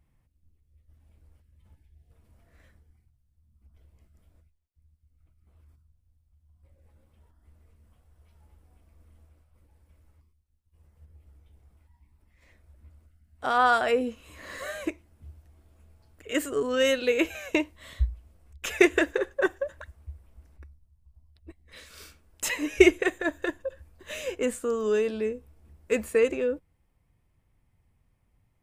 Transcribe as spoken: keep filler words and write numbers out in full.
Ay, eso duele. Eso duele. ¿En serio?